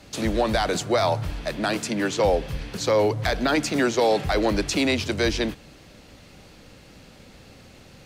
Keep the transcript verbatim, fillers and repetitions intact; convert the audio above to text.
He won that as well at nineteen years old. So at nineteen years old, I won the teenage division.